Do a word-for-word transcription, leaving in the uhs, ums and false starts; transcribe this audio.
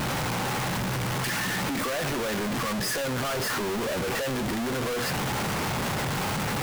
He graduated from Senn High School and attended the University